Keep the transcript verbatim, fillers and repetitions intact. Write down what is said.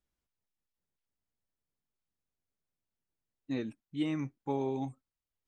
El tiempo.